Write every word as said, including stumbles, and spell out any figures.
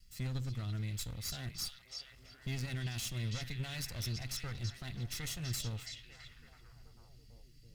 field of agronomy and soil science. He is internationally recognized as an expert in plant nutrition and soil